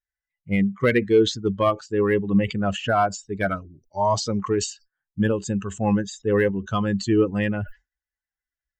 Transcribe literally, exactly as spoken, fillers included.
And credit goes to the Bucks. They were able to make enough shots. They got an awesome Chris Middleton performance. They were able to come into Atlanta